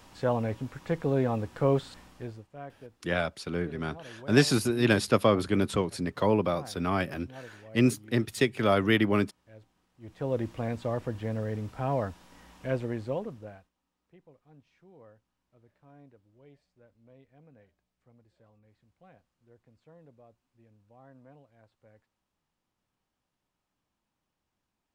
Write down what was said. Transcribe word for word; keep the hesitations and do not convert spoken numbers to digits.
salination, particularly on the coast, is the fact that yeah, absolutely, man. And this is, you know, stuff I was going to talk to Nicole about tonight, and in in particular, I really wanted to, as utility plants are for generating power. As a result of that, people are unsure of the kind of waste that may emanate from a desalination plant. They're concerned about the environmental aspects